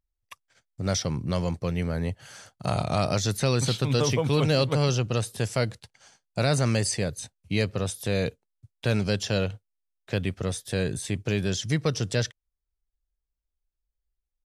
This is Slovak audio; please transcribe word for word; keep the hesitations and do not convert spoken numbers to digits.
v našom novom ponímaní. A, a, a že celé sa to točí kľudne od toho, že proste fakt raz za mesiac je proste ten večer, kedy proste si prídeš vypočuť ťažké